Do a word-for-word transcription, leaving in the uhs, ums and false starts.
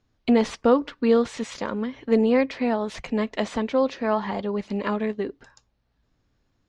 In a spoked-wheel system, the near trails connect a central trailhead with an outer loop.